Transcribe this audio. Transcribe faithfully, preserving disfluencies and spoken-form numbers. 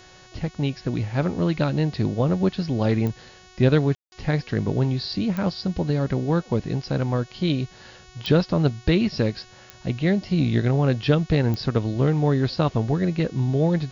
techniques that we haven't really gotten into, one of which is lighting, the other which is texturing. But when you see how simple they are to work with inside a marquee, just on the basics, I guarantee you, you're going to want to jump in and sort of learn more yourself, and we're going to get more into